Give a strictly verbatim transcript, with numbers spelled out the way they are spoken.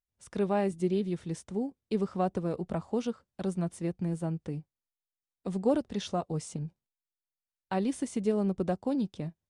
скрывая с деревьев листву и выхватывая у прохожих разноцветные зонты. В город пришла осень. Алиса сидела на подоконнике